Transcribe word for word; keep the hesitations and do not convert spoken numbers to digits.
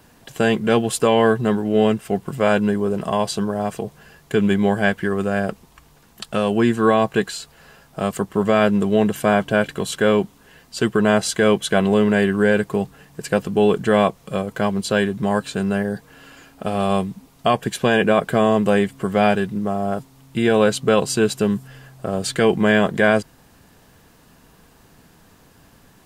To thank Double Star number one for providing me with an awesome rifle. Couldn't be more happier with that. Uh, Weaver Optics uh, for providing the one to five tactical scope. Super nice scope. It's got an illuminated reticle. It's got the bullet drop uh, compensated marks in there. Um, Optics Planet dot com, they've provided my E L S belt system, uh, scope mount. Guys,